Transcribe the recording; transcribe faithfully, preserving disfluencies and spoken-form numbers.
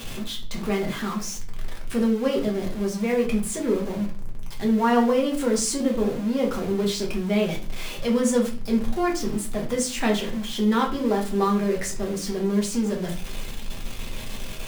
to Granite House, for the weight of it was very considerable, and while waiting for a suitable vehicle in which to convey it, it was of importance that this treasure should not be left longer exposed to the mercies of the